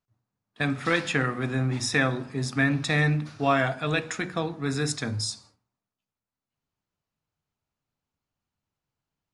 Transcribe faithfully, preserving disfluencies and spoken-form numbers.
Temperature within the cell is maintained via electrical resistance.